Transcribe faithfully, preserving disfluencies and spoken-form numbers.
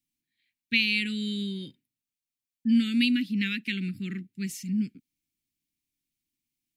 pero no me imaginaba que a lo mejor, pues, en,